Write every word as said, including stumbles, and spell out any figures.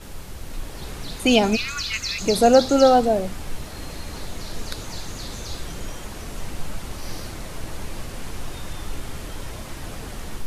Sí, a mí que solo tú lo vas a ver.